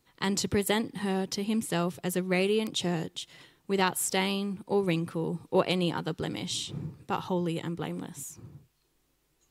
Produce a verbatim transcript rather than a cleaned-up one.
and to present her to himself as a radiant church without stain or wrinkle or any other blemish, but holy and blameless.